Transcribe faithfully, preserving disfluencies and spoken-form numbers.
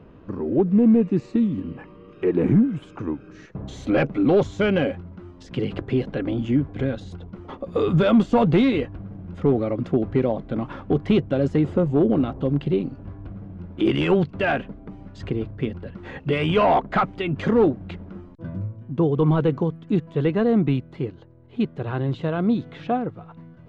Råd med medicin. Eller hur, Scrooge? Släpp loss henne! Skrek Peter med en djup röst. Vem sa det? Frågade de två piraterna och tittade sig förvånat omkring. Idioter! Skrek Peter. Det är jag, kapten Krok! Då de hade gått ytterligare en bit till hittade han en keramikskärva.